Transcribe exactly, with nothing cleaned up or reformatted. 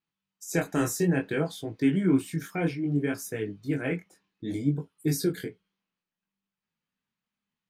Certains sénateurs sont élus au suffrage universel direct, libre et secret.